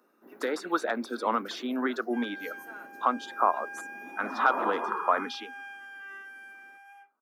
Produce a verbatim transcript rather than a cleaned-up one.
Data was entered on a machine-readable medium, punched cards, and tabulated by machine.